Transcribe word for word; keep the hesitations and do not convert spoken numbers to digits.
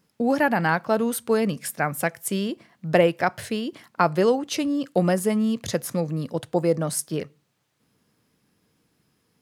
úhrada nákladů spojených s transakcí, break-up fee a vyloučení omezení předsmluvní odpovědnosti.